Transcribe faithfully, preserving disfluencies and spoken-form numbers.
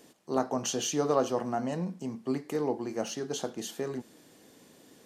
La concessió de l'ajornament implica l'obligació de satisfer l'import.